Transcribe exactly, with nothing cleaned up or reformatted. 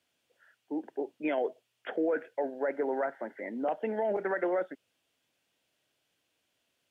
who, who, you know, towards a regular wrestling fan. Nothing wrong with the regular wrestling